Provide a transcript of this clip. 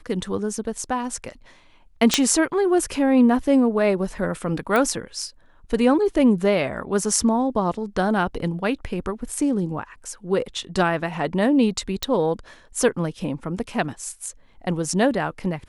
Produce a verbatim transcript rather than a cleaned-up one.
into Elizabeth's basket, and she certainly was carrying nothing away with her from the grocer's, for the only thing there was a small bottle done up in white paper with sealing wax, which, Diva had no need to be told, certainly came from the chemist's, and was no doubt connected